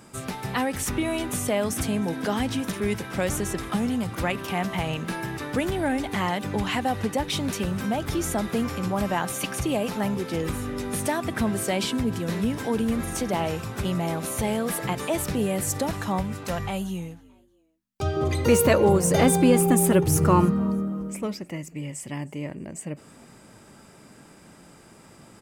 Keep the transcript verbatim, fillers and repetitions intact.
Our experienced sales team will guide you through the process of owning a great campaign. Bring your own ad or have our production team make you something in one of our sixty-eight languages. Start the conversation with your new audience today. Email sales at s b s dot com dot a u. Vi ste uz S B S na srpskom. Slušajte S B S radio na srpskom.